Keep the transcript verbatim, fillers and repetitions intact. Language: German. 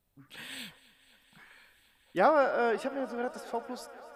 Ja, aber äh, ich habe mir so gedacht, dass V Plus